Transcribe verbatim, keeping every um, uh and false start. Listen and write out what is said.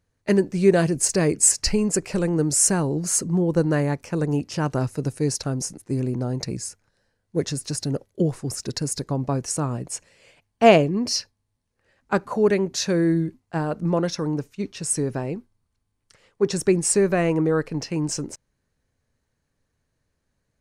And in the United States, teens are killing themselves more than they are killing each other for the first time since the early nineties, which is just an awful statistic on both sides. And according to uh, Monitoring the Future survey, which has been surveying American teens since